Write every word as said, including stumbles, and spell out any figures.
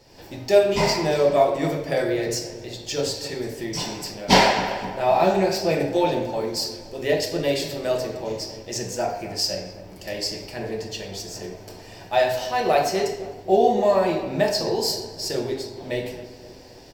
You don't need to know about the other periods, it's just two and three that you need to know. Now I'm going to explain the boiling points, but the explanation for melting points is exactly the same. Okay, so you can kind of interchange the two. I have highlighted all my metals, so which make